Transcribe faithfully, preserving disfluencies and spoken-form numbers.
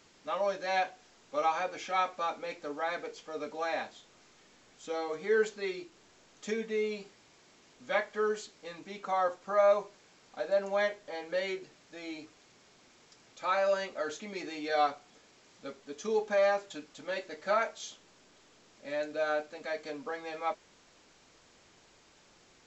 Not only that, but I'll have the Shopbot make the rabbits for the glass. So here's the two D vectors in VCarve Pro. I then went and made the tiling, or excuse me, the uh, the, the tool path to, to make the cuts, and uh, I think I can bring them up.